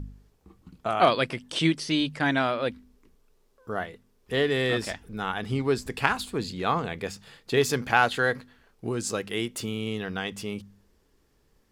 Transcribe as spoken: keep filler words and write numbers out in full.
Uh, oh, like a cutesy kind of like. Right. It is okay. not. And he was, the cast was young, I guess. Jason Patric was like eighteen or nineteen.